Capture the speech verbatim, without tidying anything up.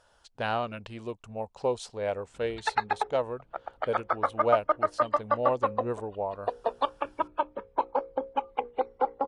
down, and he looked more closely at her face and discovered that it was wet with something more than river water.